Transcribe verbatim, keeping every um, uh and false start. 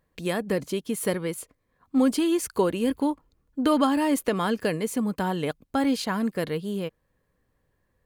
گھٹیا درجے کی سروس مجھے اس کورئیر کو دوبارہ استعمال کرنے سے متعلق پریشان کر رہی ہے۔